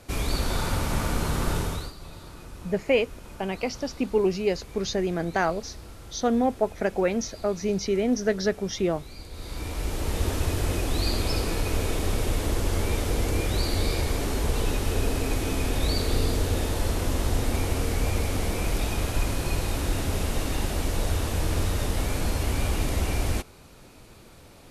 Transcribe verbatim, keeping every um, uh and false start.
De fet, en aquestes tipologies procedimentals són molt poc freqüents els incidents d'execució.